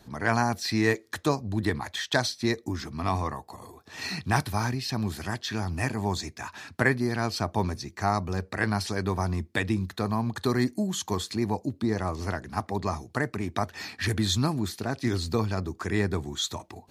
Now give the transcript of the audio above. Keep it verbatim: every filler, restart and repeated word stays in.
relácie Kto bude mať šťastie už mnoho rokov. Na tvári sa mu zračila nervozita. Predieral sa pomedzi káble, prenasledovaný Paddingtonom, ktorý úzkostlivo upieral zrak na podlahu pre prípad, že by znovu stratil z dohľadu Kriedovú stopu.